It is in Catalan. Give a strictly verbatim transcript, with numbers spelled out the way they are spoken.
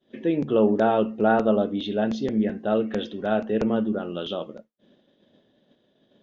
El projecte inclourà el pla de la vigilància ambiental que es durà a terme durant les obres.